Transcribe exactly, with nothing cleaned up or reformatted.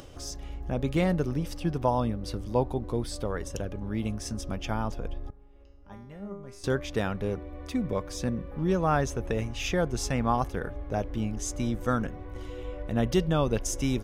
and I began to leaf through the volumes of local ghost stories that I've been reading since my childhood. I narrowed my search down to two books and realized that they shared the same author, that being Steve Vernon. And I did know that Steve